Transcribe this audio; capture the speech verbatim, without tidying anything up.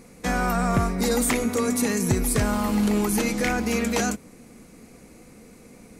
Eu sunt tot ce-ți lipsea, muzica din viață.